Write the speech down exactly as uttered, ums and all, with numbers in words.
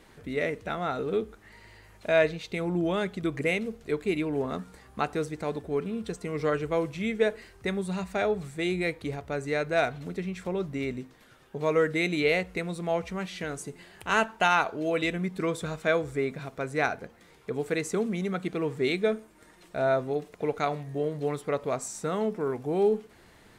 Pierre, tá maluco? Uh, a gente tem o Luan aqui do Grêmio, eu queria o Luan. Matheus Vital do Corinthians, tem o Jorge Valdívia, temos o Rafael Veiga aqui, rapaziada, muita gente falou dele. O valor dele é, temos uma ótima chance. Ah tá, o olheiro me trouxe o Rafael Veiga, rapaziada. Eu vou oferecer o mínimo aqui pelo Veiga. Uh, vou colocar um bom bônus por atuação, por gol.